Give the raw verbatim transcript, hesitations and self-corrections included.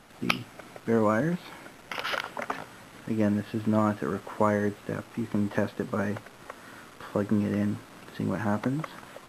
the bare wires. Again, this is not a required step. You can test it by plugging it in, seeing what happens.